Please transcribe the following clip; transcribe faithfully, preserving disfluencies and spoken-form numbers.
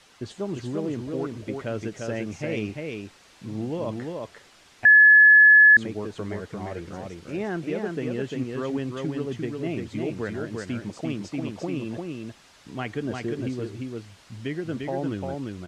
This film is really important because it's saying, hey, hey, look, look, make this for American audience. And the other thing is you throw in two really big names, Yul Brynner and Steve McQueen. Steve McQueen, my goodness, he was he was bigger than Paul Newman.